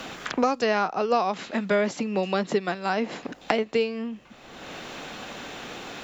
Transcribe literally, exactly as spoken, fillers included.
Well, there are a lot of embarrassing moments in my life. I think